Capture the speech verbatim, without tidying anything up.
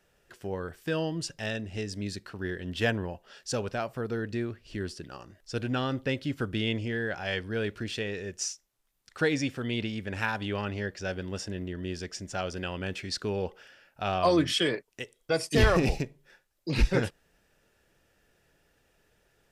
for films and his music career in general. So without further ado, here's Danon. So Danon, thank you for being here. I really appreciate it. It's crazy for me to even have you on here because I've been listening to your music since I was in elementary school. Um, Holy shit. It, That's terrible.